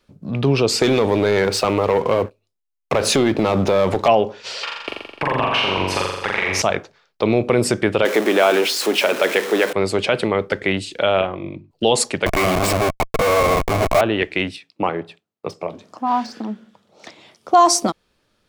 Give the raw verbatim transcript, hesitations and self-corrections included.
дуже сильно вони саме ро... працюють над вокал продакшеном, це такий інсайт. Тому, в принципі, треки Біллі Айліш звучать так, як, як вони звучать, і мають такий е, лоск і такий звук е, вокалі, який мають, насправді. Класно. Класно.